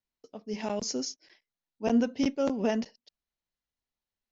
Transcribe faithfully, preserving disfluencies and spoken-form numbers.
of the houses when the people went